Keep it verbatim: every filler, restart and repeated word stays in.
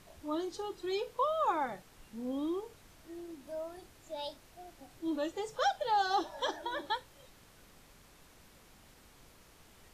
One, two, three, four. Um, um dois, três, quatro. Um, dois, três, quatro.